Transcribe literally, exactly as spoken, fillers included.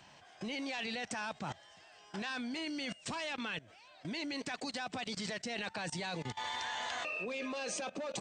nini alileta hapa. Na mimi fireman, mimi nitakuja hapa nijitetee na kazi yangu. We must support